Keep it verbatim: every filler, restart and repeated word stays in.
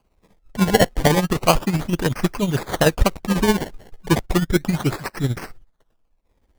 Diese Abteilung befasste sich mit der Entwicklung des Zeitaktivus und des Pulper-Giga-Systems.